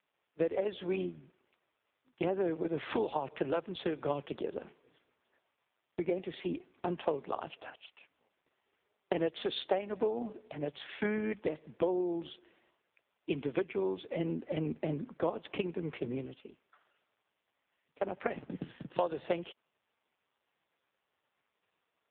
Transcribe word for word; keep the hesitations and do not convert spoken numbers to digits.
that as we gather with a full heart to love and serve God together, we're going to see untold lives touched. And it's sustainable, and it's food that builds individuals and, and, and God's kingdom community. Can I pray? Father, thank you.